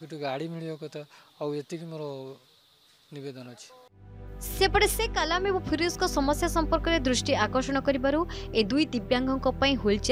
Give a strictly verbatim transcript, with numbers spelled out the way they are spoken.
गोटे गाड़ी मिलियो कथा आउ एतिक मोर निवेदन अछि। सेपटे से कालामे वो फ्यूरियस को समस्या संपर्क में दृष्टि आकर्षण करिबारु ए दुई दिव्यांगों पई व्हीलचेयर